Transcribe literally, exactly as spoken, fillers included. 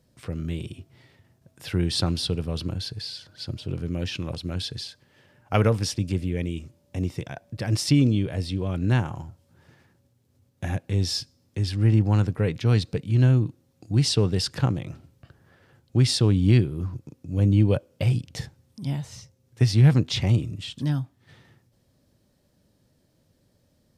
from me through some sort of osmosis, some sort of emotional osmosis. I would obviously give you any anything, and seeing you as you are now uh, is is really one of the great joys. But you know, we saw this coming. We saw you when you were eight. Yes. This, you haven't changed. No.